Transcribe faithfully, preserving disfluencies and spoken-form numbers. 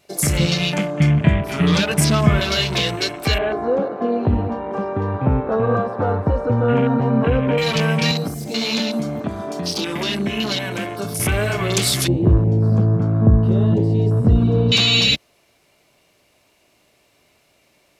Take forever toiling in the desert heat. A lost participant in the pyramid scheme. Still we're kneeling at the Pharaoh's feet. Can't you see?